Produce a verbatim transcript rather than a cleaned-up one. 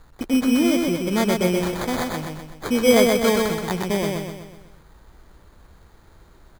Continuity demanded their successor, Caesar as daughter as well.